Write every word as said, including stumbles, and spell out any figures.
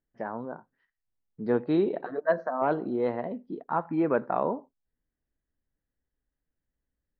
चाहूंगा। जो कि अगला सवाल ये है कि आप ये बताओ